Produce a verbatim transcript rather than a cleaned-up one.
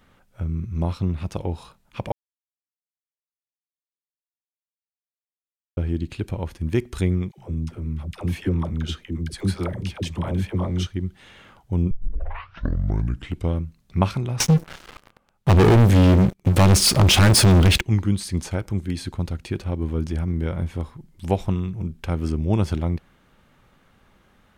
ähm, machen. Hatte auch, hab auch hier die Klippe auf den Weg bringen und ähm, habe dann Firmen angeschrieben, beziehungsweise eigentlich hatte ich nur eine Firma angeschrieben und meine Clipper machen lassen. Aber irgendwie war das anscheinend zu einem recht ungünstigen Zeitpunkt, wie ich sie kontaktiert habe, weil sie haben mir einfach Wochen und teilweise Monate lang